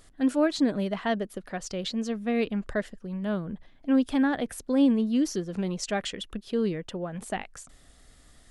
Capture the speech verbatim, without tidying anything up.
Unfortunately, the habits of crustaceans are very imperfectly known, and we cannot explain the uses of many structures peculiar to one sex.